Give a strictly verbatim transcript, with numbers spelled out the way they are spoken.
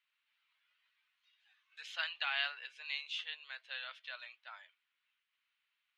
The sundial is an ancient method of telling time.